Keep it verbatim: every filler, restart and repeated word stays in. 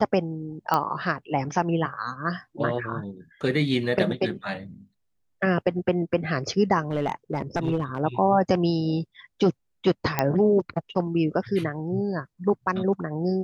จะเป็นเอ่อหาดแหลมสมิหลาอ๋อนะคะเคยได้ยินนะแต่เป็นเป็นไม่เคยไปอ่าเป็นเป็นเป็นหาดชื่อดังเลยแหละแหลมสอืมมิหลาแล้วก็อืมจะมีจุดจุดถ่ายรูปกับชมวิวก็คือนางเงือกรูปปั้นรูปนางเงื